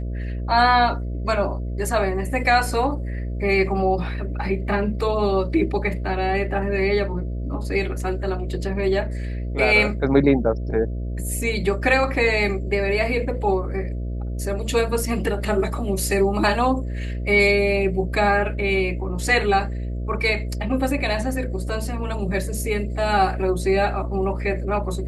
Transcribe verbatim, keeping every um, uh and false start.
Ah, bueno, ya saben, en este caso, eh, como hay tanto tipo que estará detrás de ella, porque no sé, resalta la muchacha es bella, Claro, eh, es muy linda, sí. sí, yo creo que deberías irte por eh, hacer mucho énfasis en tratarla como un ser humano, eh, buscar eh, conocerla, porque es muy fácil que en esas circunstancias una mujer se sienta reducida a un objeto, ¿no? Por su